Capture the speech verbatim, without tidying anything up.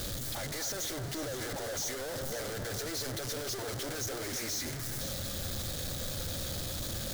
Aquesta estructura i decoració es repeteix en totes les obertures de l'edifici.